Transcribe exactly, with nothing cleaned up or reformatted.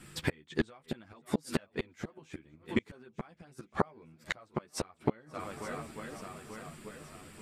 This page is often a helpful step in troubleshooting because it bypasses problems caused by software, software, software, software, software.